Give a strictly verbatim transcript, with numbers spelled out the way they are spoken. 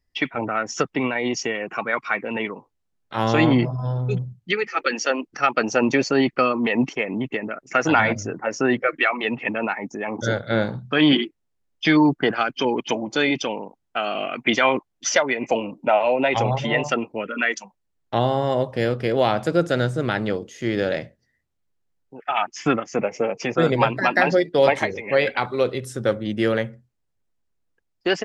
去帮他设定那一些他们要拍的内容。所以，哦，因为他本身他本身就是一个腼腆一点的，他是男孩子，嗯他是一个比较腼腆的男孩子这样子，嗯嗯所以就给他走走这一种呃比较校园风，然后那种体验哦生活的那一种哦，OK OK，哇，这个真的是蛮有趣的嘞。啊，是的，是的，是的，其实所以你们蛮蛮蛮大概会多蛮开心的。久会 upload 一次的 video 嘞？就是